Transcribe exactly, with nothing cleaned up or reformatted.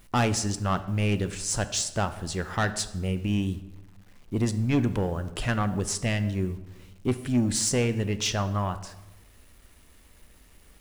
Ice is not made of such stuff as your hearts may be. It is mutable and cannot withstand you, if you say that it shall not.